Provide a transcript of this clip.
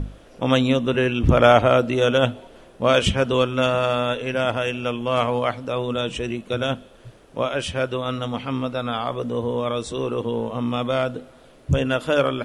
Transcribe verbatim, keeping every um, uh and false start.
ومن يضلل فلا هادي له وأشهد أن لا إله إلا الله وحده لا شريك له وأشهد أن محمدا عبده ورسوله أما بعد فإن خير